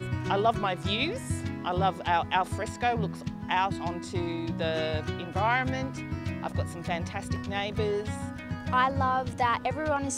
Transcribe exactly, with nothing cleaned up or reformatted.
I love my views. I love our alfresco, looks out onto the environment. I've got some fantastic neighbours. I love that everyone is